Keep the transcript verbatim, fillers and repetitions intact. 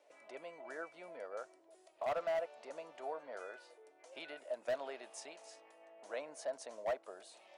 dimming rear view mirror, automatic dimming door mirrors, heated and ventilated seats, rain sensing wipers,